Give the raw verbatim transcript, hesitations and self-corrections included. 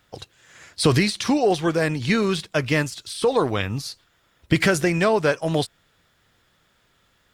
So these tools were then used against SolarWinds because they know that almost